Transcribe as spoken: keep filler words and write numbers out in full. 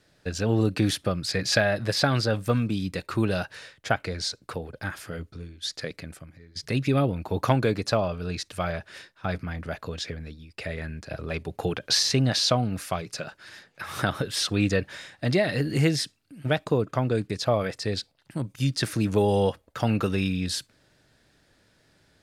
There's all the goosebumps. It's uh, the sounds of Vumbi de Kula. Track is called Afro Blues, taken from his debut album called Congo Guitar, released via Hive Mind Records here in the U K, and a label called Singer Songfighter out of Sweden. And yeah, his record Congo Guitar, it is beautifully raw Congolese